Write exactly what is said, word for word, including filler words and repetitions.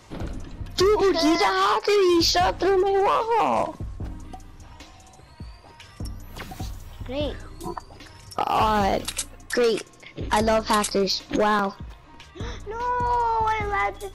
Dude, he's a hacker. He shot through my wall. Great. God, great. I love hackers. Wow. No, I love the